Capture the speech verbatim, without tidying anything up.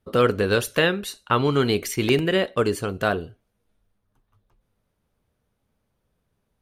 Motor de dos temps amb un únic cilindre horitzontal.